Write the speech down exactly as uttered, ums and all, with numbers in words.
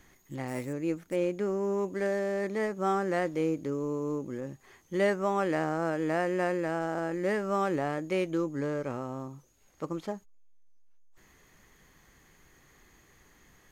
La jolie dédouble, le vent la dédouble, le vent la, la, la, la, le vent la dédoublera. Pas comme ça?